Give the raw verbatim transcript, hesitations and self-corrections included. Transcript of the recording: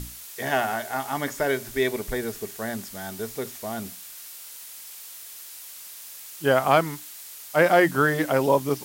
Yeah, I, I'm excited to be able to play this with friends, man. This looks fun. Yeah, I'm. I, I agree. I love this